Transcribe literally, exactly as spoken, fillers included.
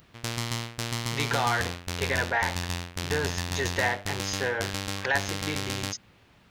The guard, taken aback, does just that and Sir placidly leads